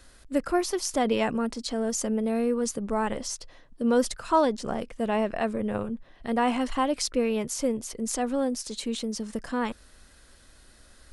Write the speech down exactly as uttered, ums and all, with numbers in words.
The course of study at Monticello Seminary was the broadest, the most college-like that I have ever known, and I have had experience since in several institutions of the kind.